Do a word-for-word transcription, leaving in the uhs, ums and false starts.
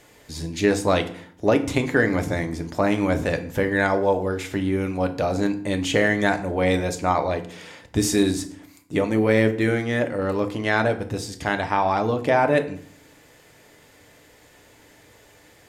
and just like like tinkering with things and playing with it and figuring out what works for you and what doesn't, and sharing that in a way that's not like this is the only way of doing it or looking at it, but this is kind of how I look at it.